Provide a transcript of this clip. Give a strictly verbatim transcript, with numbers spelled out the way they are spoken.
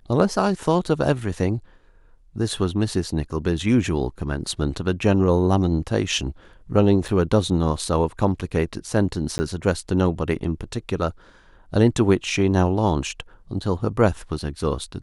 Unless I thought of everything—" This was Missus Nickleby's usual commencement of a general lamentation, running through a dozen or so of complicated sentences addressed to nobody in particular, and into which she now launched until her breath was exhausted.